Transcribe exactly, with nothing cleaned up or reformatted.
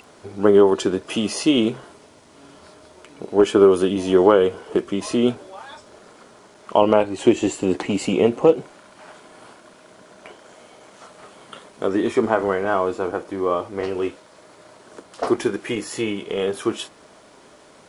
bring it over to the P C. Wish there was an easier way. Hit P C. Automatically switches to the P C input. Now the issue I'm having right now is I have to uh, manually go to the P C and switch